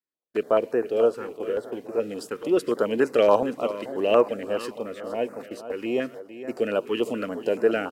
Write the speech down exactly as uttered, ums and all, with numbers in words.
de parte de todas las autoridades políticas administrativas, pero también del trabajo articulado con Ejército Nacional, con Fiscalía y con el apoyo fundamental de la